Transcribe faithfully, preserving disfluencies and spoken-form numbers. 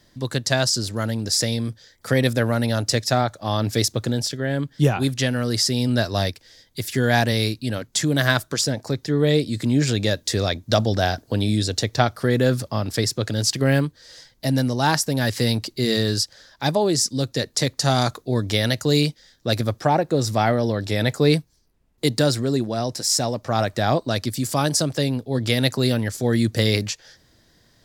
People Could Test is running the same creative they're running on TikTok on Facebook and Instagram. Yeah. We've generally seen that, like, if you're at a, you know, two and a half percent click-through rate, you can usually get to like double that when you use a TikTok creative on Facebook and Instagram. And then the last thing I think is I've always looked at TikTok organically. Like if a product goes viral organically, it does really well to sell a product out. Like if you find something organically on your For You page